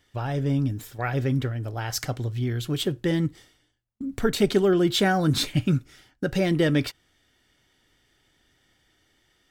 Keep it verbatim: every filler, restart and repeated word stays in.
surviving and thriving during the last couple of years, which have been particularly challenging. The pandemic